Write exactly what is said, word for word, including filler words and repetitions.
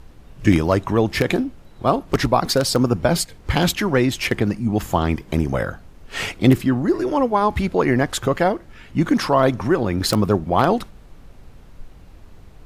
Do you like grilled chicken? Well, ButcherBox has some of the best pasture-raised chicken that you will find anywhere. And if you really want to wow people at your next cookout, you can try grilling some of their wild